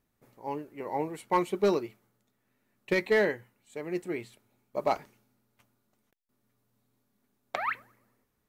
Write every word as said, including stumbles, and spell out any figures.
On your own responsibility. Take care, seventy-threes. Bye-bye.